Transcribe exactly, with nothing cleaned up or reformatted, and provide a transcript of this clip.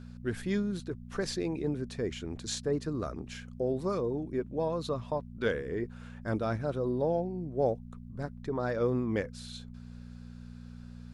refused a pressing invitation to stay to lunch, although it was a hot day and I had a long walk back to my own mess.